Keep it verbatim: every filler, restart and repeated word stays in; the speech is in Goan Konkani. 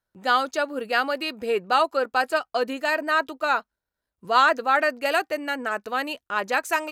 गांवच्या भुरग्यांमदीं भेदभाव करपाचो अधिकार ना तुका. वाद वाडत गेलो तेन्ना नातवांनी आज्याक सांगलें